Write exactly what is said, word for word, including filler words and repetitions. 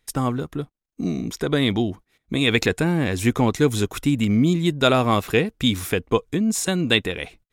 Petite enveloppe, là. Hum, c'était bien beau. Mais avec le temps, ce vieux compte-là vous a coûté des milliers de dollars en frais, puis vous ne faites pas une scène d'intérêt.